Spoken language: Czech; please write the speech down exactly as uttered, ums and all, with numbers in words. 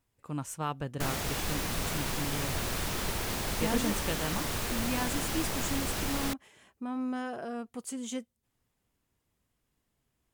jako na svá bedra, když ten účastník je. Je to ženské téma? Já ze své zkušenosti mám, mám uh, pocit, že